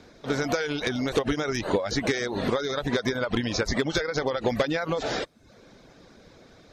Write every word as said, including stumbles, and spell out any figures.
Presentar el, el, nuestro primer disco, así que Radiográfica tiene la primicia, así que muchas gracias por acompañarnos.